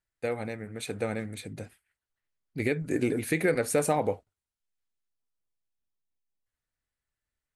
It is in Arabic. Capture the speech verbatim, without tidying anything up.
ده وهنعمل المشهد ده وهنعمل المشهد ده. بجد ال- الفكرة نفسها صعبة.